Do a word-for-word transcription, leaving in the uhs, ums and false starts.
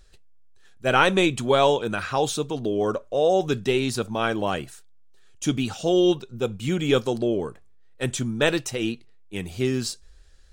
that I may dwell in the house of the Lord all the days of my life, to behold the beauty of the Lord, and to meditate in his